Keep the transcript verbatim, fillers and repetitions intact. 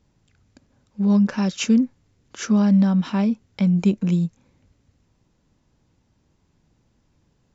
Wong Kah Chun Chua Nam Hai and Dick Lee